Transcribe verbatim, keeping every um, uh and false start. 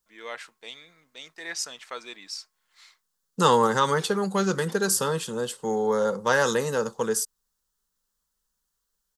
E eu acho bem, bem interessante fazer isso. Não, é, realmente é uma coisa bem interessante, né? Tipo, é, vai além da da coleção.